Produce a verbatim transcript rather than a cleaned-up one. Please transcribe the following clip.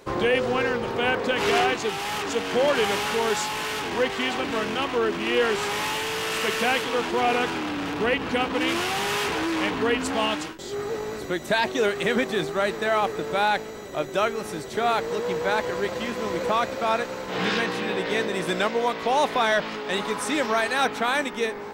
Dave Winter and the Fabtech guys have supported, of course, Rick Huseman for a number of years. Spectacular product, great company, and great sponsors. Spectacular images right there off the back of Douglas's truck. Looking back at Rick Huseman, we talked about it. You mentioned it again, that he's the number one qualifier, and you can see him right now trying to get